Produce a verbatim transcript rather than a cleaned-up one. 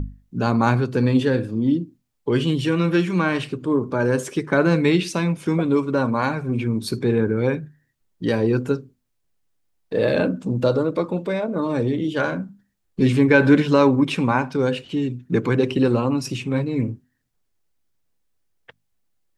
Da Marvel também já vi. Hoje em dia eu não vejo mais, que, pô, parece que cada mês sai um filme novo da Marvel, de um super-herói. E aí eu tô. É, não tá dando pra acompanhar, não. Aí já. Os Vingadores lá, o Ultimato, eu acho que depois daquele lá eu não assisti mais nenhum.